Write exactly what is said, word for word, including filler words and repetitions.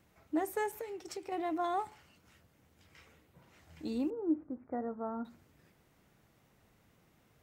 Nasılsın küçük araba? İyi miymiş küçük araba?